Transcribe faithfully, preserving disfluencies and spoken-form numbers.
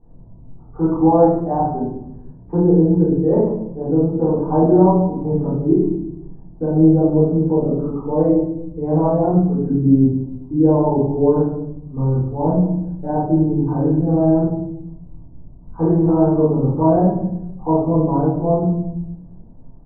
Perchloric acid. Because it ends in ic and it doesn't start with hydro, it came from H. So that means I'm looking for the perchlorate anion, which would be C l O four minus one. Acid means hydrogen ion. Hydrogen ion goes on the front end, plus one, minus one.